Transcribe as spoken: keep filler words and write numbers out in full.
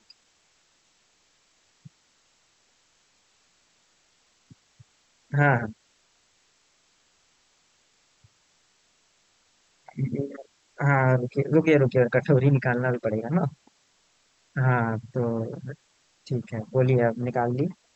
हाँ हाँ, रुकिए रुकिए रुकिए, कटोरी निकालना भी पड़ेगा ना। हाँ तो ठीक है, बोलिए, अब निकाल ली।